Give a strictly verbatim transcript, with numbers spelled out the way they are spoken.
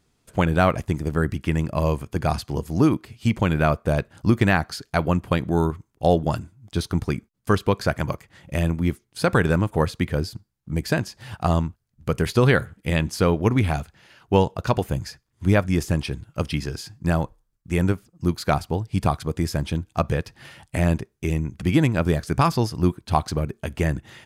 pointed out, I think at the very beginning of the Gospel of Luke, he pointed out that Luke and Acts at one point were all one, just complete. First book, second book. And we've separated them, of course, because it makes sense. Um, but they're still here. And so what do we have? Well, a couple things. We have the ascension of Jesus. Now, the end of Luke's gospel, he talks about the ascension a bit. And in the beginning of the Acts of the Apostles, Luke talks about it again.